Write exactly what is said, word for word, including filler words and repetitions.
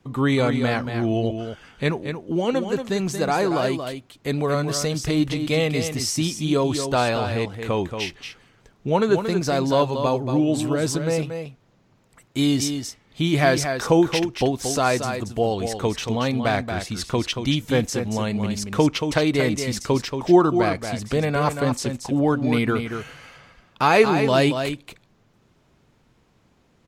agree on agree Matt, on Matt Rule. Rule. And, and one, of, one the of the things that I like, like and we're and on the same page, page again, is the C E O-style head coach. coach. One of the one things of the things I love, I love about Rule's resume, resume is, is he has, he has coached, coached both sides of the ball. He's coached linebackers, linebackers. He's coached, coached defensive linemen, he's coached, coached tight ends, he's coached quarterbacks, he's been an offensive coordinator. I like